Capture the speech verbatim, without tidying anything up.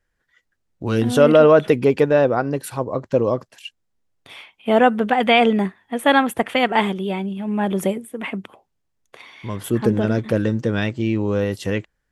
وان اه شاء يا الله رب. الوقت الجاي كده يبقى عندك صحاب اكتر واكتر. يا رب بقى ده قالنا، بس انا مستكفيه باهلي يعني، هم لزاز بحبهم. مبسوط الحمد ان انا لله. اتكلمت معاكي وشاركت